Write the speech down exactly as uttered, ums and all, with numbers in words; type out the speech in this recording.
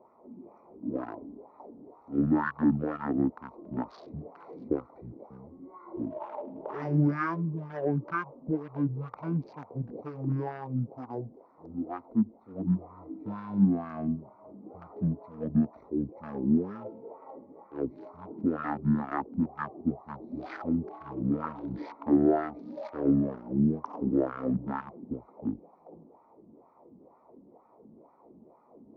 On a également les requêtes classiques, pas comprises. En moyenne, une requête pour débuter, ça coûte combien, Nicolas? Une requête pour débuter, euh, autour de trente euros. Ensuite, on a des raquettes de compétition qui vont jusqu'à cent euros pour un modèle complet.